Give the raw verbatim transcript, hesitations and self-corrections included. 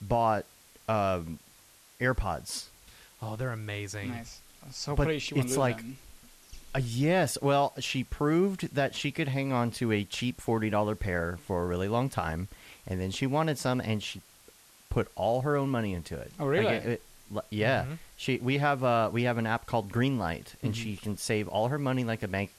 bought um, AirPods. Oh, they're amazing. Nice. So hopefully she won't lose like, them. Uh, yes. Well, she proved that she could hang on to a cheap forty dollars pair for a really long time, and then she wanted some, and she put all her own money into it. Oh, really? Like, it, it, yeah. Mm-hmm. She we have uh we have an app called Greenlight, and mm-hmm. she can save all her money like a bank